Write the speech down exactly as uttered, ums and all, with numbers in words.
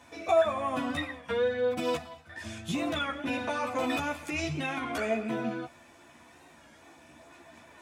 Oh, you knock me off of my feet now, baby.